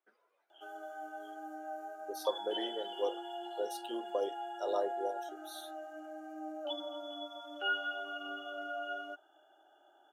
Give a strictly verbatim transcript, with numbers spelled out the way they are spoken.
the submarine and were rescued by Allied warships.